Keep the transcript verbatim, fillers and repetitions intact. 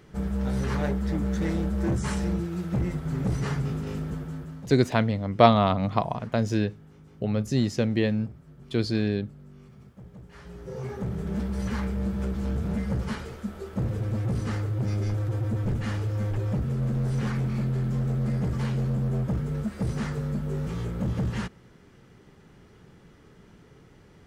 这个产品很棒啊，很好啊，但是我们自己身边就是